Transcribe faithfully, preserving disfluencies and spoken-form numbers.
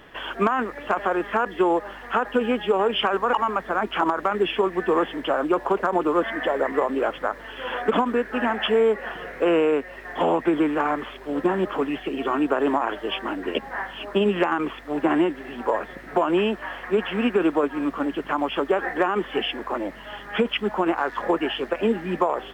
من سفر سبز و حتی یه جاهای شلوارم هم مثلا کمربند شل بود درست میکردم یا کتمو درست میکردم راه میرفتم. میخوام بهت بگم که قابل لمس بودن پلیس ایرانی برای ما ارزشمنده. این لمس بودن زیباست. بانی یه جوری داره بازی میکنه که تماشاگر لمسش میکنه، فکر میکنه از خودشه و این زیباست.